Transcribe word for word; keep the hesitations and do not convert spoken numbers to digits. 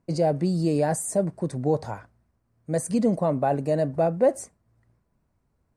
ጃብዬ ያሰብኩት ቦታ መስጊድ እንኳን ባልገነባበት